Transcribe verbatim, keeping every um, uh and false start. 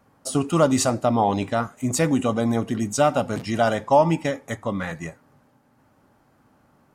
La struttura di Santa Monica in seguito venne utilizzata per girare comiche e commedie.